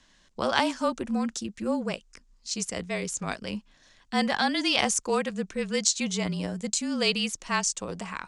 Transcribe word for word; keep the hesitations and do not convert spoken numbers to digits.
"Well, I hope it won't keep you awake," she said very smartly, and under the escort of the privileged Eugenio the two ladies passed toward the house.